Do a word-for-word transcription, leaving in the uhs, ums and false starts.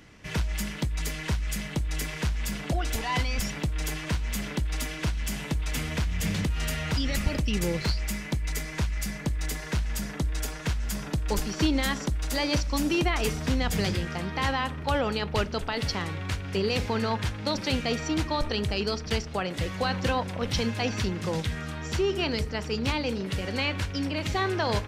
culturales y deportivos. Oficinas: Playa Escondida, esquina Playa Encantada, Colonia Puerto Palchán. Teléfono dos treinta y cinco, treinta y dos, trescientos cuarenta y cuatro, ochenta y cinco. Sigue nuestra señal en internet ingresando